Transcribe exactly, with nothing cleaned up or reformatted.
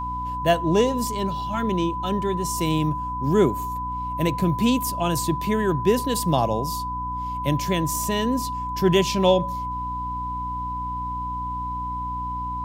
that lives in harmony under the same roof. And it competes on its superior business models and transcends traditional